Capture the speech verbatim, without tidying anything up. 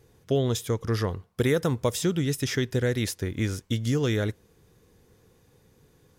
полностью окружен. При этом повсюду есть еще и террористы из ИГИЛа и Аль-Каиды.